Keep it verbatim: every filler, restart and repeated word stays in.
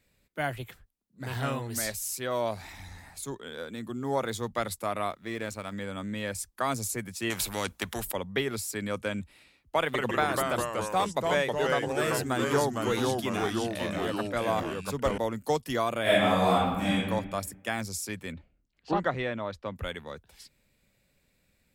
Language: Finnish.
Patrick Mahomes. Mahomes, joo. Su, niin kuin nuori superstara, viisisataa miljoonan mies. Kansas City Chiefs voitti Buffalo Billsin, joten pari viikon päästä Tampa Bay, joka on ensimmäinen joukkue ikinä, joka pelaa Super Bowlin kotiareenalla, niin kohtaa sitten Kansas Cityn. Kuinka hienoa olisi Tom Brady voittaisi?